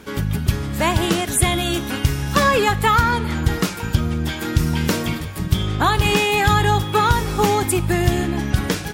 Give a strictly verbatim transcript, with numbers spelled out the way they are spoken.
Fehér zenét halljatán, a néha roppan hócipőm.